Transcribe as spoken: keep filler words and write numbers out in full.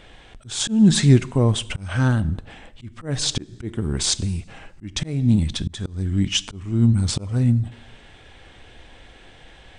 As soon as he had grasped her hand, he pressed it vigorously, retaining it until they reached the Rue Mazarine.